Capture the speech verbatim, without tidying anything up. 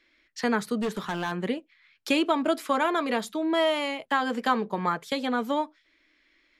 σε ένα στούντιο στο Χαλάνδρι και είπαμε πρώτη φορά να μοιραστούμε τα δικά μου κομμάτια για να δω